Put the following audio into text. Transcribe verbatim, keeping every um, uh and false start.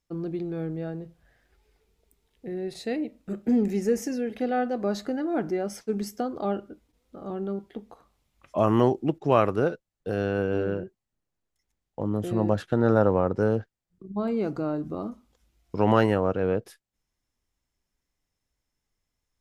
bilmiyorum yani. Ee, şey vizesiz ülkelerde başka ne vardı ya? Sırbistan, Ar- Arnavutluk. Arnavutluk vardı. Ee, Hmm. ondan sonra Ee, başka neler vardı? Romanya galiba. Romanya var, evet.